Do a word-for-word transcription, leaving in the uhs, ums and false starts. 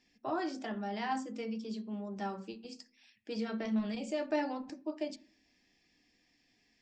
pode trabalhar? Você teve que, tipo, mudar o visto, pedir uma permanência? Eu pergunto porque, tipo,